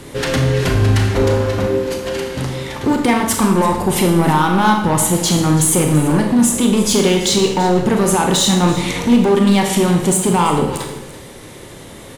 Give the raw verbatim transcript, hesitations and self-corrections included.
U tematskom bloku Filmorama posvećenom sedmoj umetnosti biće reči o upravo završenom Liburnija film festivalu.